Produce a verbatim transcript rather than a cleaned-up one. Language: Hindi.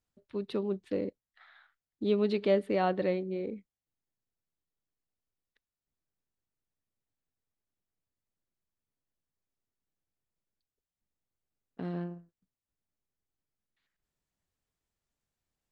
पूछो मुझसे, ये मुझे कैसे याद रहेंगे। अ,